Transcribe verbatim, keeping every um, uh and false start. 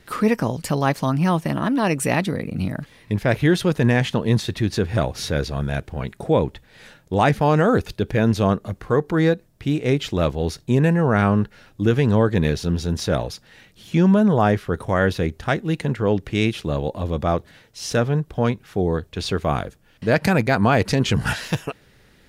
critical to lifelong health, and I'm not exaggerating here. In fact, here's what the National Institutes of Health says on that point. Quote, life on Earth depends on appropriate pH levels in and around living organisms and cells. Human life requires a tightly controlled pH level of about seven point four to survive. That kind of got my attention.